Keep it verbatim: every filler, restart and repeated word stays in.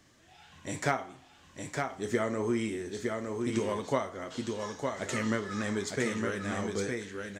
and Copy. And Copy. If y'all know who he is. If y'all know who he, he do all the quad cop. He do all the quad. I can't remember the name of his page right now. But page right now.